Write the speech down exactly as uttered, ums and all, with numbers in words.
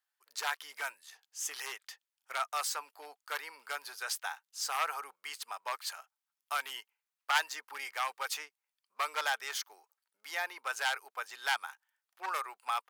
जाकीगञ्ज, सिल्हेट र असमको करिमगञ्ज जस्ता सहरहरू बीचमा बग्छ अनि पान्जीपुरी गाउँपछि बङ्गलादेशको बियानी बजार उपजिल्लामा पूर्ण रूपमा